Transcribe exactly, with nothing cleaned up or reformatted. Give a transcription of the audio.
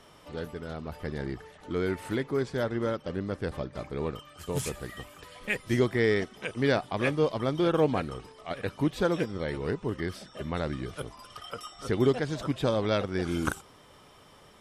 No hay nada más que añadir. Lo del fleco ese arriba también me hacía falta, pero bueno, todo perfecto. Digo que, mira, hablando hablando de romanos, escucha lo que te traigo, ¿eh? Porque es, es maravilloso. Seguro que has escuchado hablar del